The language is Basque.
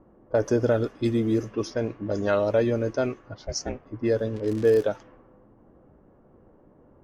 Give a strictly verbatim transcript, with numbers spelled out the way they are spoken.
Katedral hiri bihurtu zen, baina garai honetan hasi zen hiriaren gainbehera.